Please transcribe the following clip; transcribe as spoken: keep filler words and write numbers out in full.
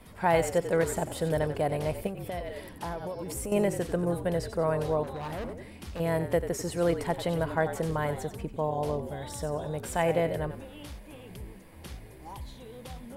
surprised at the reception that I'm getting. I think that uh, what we've seen is that the movement is growing worldwide, and that this is really touching the hearts and minds of people all over. So I'm excited, and I'm